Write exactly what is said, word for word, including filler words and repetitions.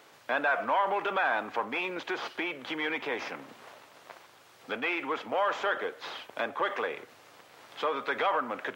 and abnormal demand for means to speed communication. The need was more circuits, and quickly, so that the government could